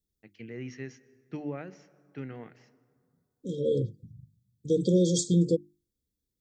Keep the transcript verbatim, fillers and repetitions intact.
¿A quién le dices tú vas, tú no vas? Eh, dentro de esos cinco